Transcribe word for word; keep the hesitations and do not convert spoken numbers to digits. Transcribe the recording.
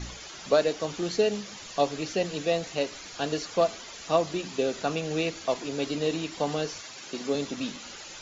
But the confluence of recent events had underscored how big the coming wave of imaginary commerce is going to be.